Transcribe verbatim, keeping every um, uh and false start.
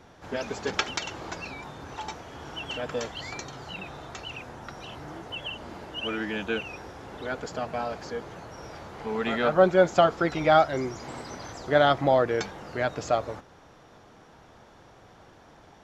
Grab the stick. Grab the... What are we gonna do? We have to stop Alex, dude. Well, where do you go? Everyone's gonna start freaking out, and we gotta have more, dude. We have to stop him.